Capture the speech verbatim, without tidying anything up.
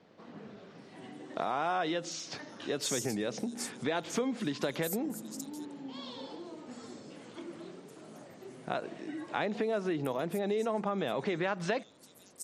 Ah, jetzt, jetzt schwächeln die ersten. Wer hat fünf Lichterketten? Ein Finger sehe ich noch. Ein Finger, nee, noch ein paar mehr. Okay, wer hat sechs?